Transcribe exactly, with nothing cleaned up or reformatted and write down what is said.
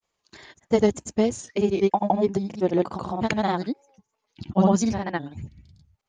Cette espèce est endémique de la Grande Canarie aux îles Canaries.